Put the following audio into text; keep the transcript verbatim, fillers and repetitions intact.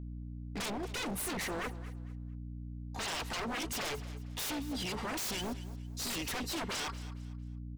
人更自如。化繁为简，生于无形，以出一往。